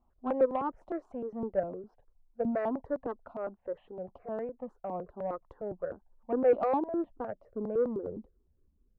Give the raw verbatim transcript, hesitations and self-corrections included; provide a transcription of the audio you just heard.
When the lobster season dozed, the men took up cod fishing and carried this on till October, when they all moved back to the mainland.